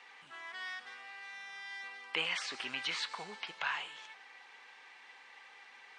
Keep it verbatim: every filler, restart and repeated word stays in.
Peço que me desculpe, Pai.